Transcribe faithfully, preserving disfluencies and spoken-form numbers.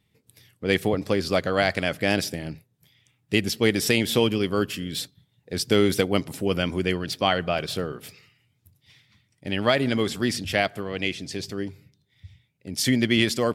where they fought in places like Iraq and Afghanistan, they displayed the same soldierly virtues as those that went before them, who they were inspired by to serve. And in writing the most recent chapter of our nation's history, and soon-to-be historic